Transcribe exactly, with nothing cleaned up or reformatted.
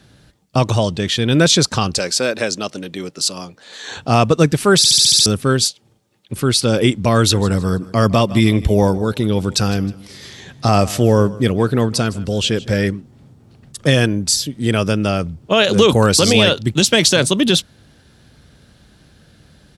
alcohol addiction. And that's just context. That has nothing to do with the song. Uh, but like the first, the first, first uh, eight bars or whatever are about being poor, working overtime uh, for, you know, working overtime for bullshit pay. And, you know, then the, well, the Luke, chorus let me, like, uh, this makes sense. Let me just